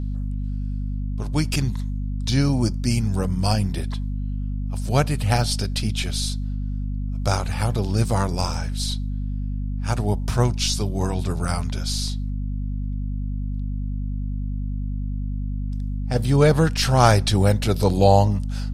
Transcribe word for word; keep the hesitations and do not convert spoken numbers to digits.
but we can do with being reminded of what it has to teach us about how to live our lives, how to approach the world around us. Have you ever tried to enter the long